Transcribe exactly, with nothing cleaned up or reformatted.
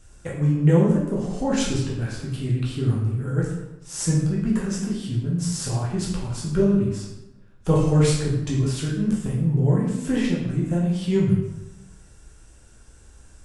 Yet we know that the horse was domesticated here on the earth simply because the humans saw his possibilities. The horse could do a certain thing more efficiently than a human.